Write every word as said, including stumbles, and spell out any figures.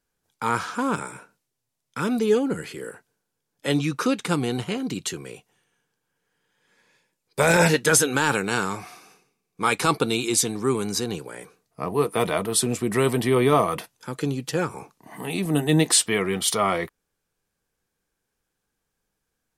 Aha! I'm the owner here, and you could come in handy to me. But it doesn't matter now. My company is in ruins anyway. I worked that out as soon as we drove into your yard. How can you tell? Even an inexperienced eye